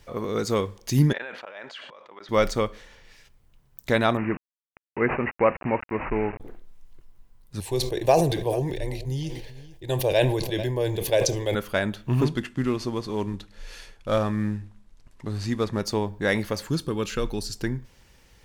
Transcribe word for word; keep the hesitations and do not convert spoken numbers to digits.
also Team, eh nicht Vereinssport, aber es war halt so, keine Ahnung, ich habe alles an Sport gemacht, was so, also Fußball, ich weiß nicht, warum ich eigentlich nie in einem Verein wollte, ich habe immer in der Freizeit mit meinen Freunden mhm. Fußball gespielt oder sowas und ähm, was weiß ich, was man halt so, ja eigentlich was Fußball war schon ein großes Ding.